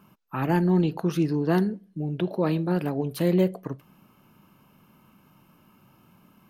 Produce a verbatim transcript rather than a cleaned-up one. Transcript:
Hara non ikusi dudan munduko hainbat laguntzailek proposatzen duten bezala.